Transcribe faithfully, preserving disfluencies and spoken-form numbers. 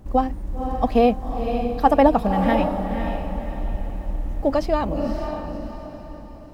ว่าโอเคเขาจะไปเลิกกับคนนั้นให้กูก็เชื่อมึง